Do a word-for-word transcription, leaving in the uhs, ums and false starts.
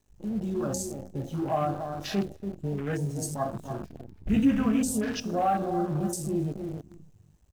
in the U S that you are fit for residency part of surgery. Did you do research while you were investigating